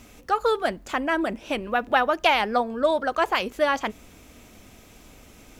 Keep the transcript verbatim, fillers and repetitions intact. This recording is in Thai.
ก็คือเหมือนฉันน่ะเหมือนเห็นแวบๆว่าแกลงรูปแล้วก็ใส่เสื้อฉัน